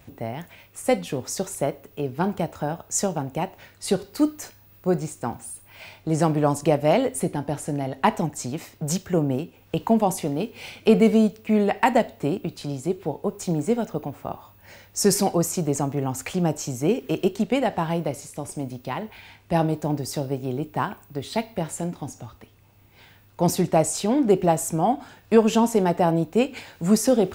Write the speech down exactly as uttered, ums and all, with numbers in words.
sept jours sur sept et vingt-quatre heures sur vingt-quatre sur toutes vos distances. Les ambulances Gavel, c'est un personnel attentif, diplômé et conventionné et des véhicules adaptés utilisés pour optimiser votre confort. Ce sont aussi des ambulances climatisées et équipées d'appareils d'assistance médicale permettant de surveiller l'état de chaque personne transportée. Consultation, déplacement, urgence et maternité, vous serez